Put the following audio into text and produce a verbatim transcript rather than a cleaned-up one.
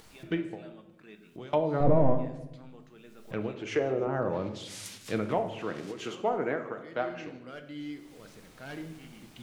people. We all got on and went to Shannon, Ireland in a Gulfstream, which is quite an aircraft, actually.